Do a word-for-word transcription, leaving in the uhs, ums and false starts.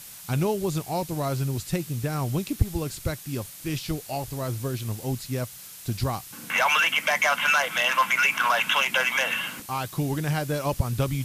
I know it wasn't authorized and it was taken down. When can people expect the official authorized version of O T F to drop? Yeah, I'm gonna leak it back out tonight, man. It's gonna be leaked in like twenty, thirty minutes. All right, cool. We're gonna have that up on W